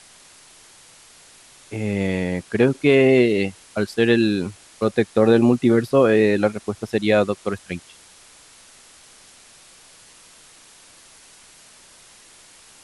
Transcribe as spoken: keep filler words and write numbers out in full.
Eh, creo que al ser el protector del multiverso, eh, la respuesta sería Doctor Strange.